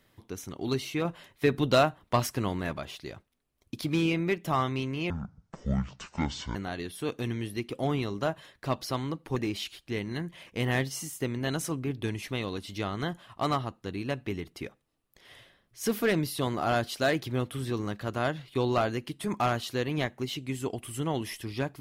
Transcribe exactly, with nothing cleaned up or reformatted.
noktasına ulaşıyor ve bu da baskın olmaya başlıyor. iki bin yirmi bir tahmini politika senaryosu önümüzdeki on yılda kapsamlı politika değişikliklerinin enerji sisteminde nasıl bir dönüşme yol açacağını ana hatlarıyla belirtiyor. Sıfır emisyonlu araçlar iki bin otuz yılına kadar yollardaki tüm araçların yaklaşık yüzde otuzunu oluşturacak